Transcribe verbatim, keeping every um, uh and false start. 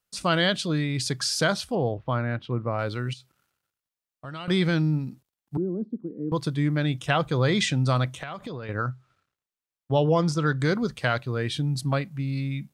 financially successful financial advisors are not even realistically able to do many calculations on a calculator, while ones that are good with calculations might be